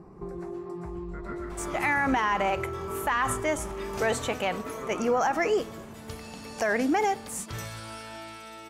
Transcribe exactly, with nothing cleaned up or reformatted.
Aromatic, fastest roast chicken that you will ever eat. thirty minutes.